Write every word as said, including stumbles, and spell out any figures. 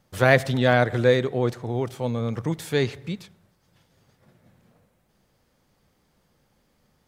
Vijftien jaar geleden ooit gehoord van een roetveegpiet?